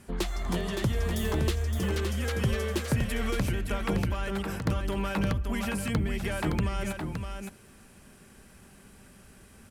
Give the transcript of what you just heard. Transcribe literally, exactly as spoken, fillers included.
Yeah, yeah, yeah, yeah, yeah, yeah, yeah. Si tu veux, je t'accompagne dans ton malheur. Oui, je suis mégalomane.